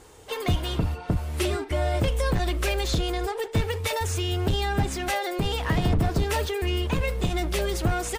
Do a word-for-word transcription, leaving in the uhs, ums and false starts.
You make me feel good. Victim of the great machine, in love with everything I see. Neon lights surrounding me, I indulge in luxury. Everything I do is wrong.